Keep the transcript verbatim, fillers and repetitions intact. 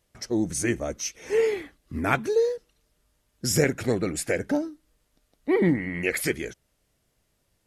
zaczął wzywać. Nagle zerknął do lusterka. Hmm, nie chcę wierzyć.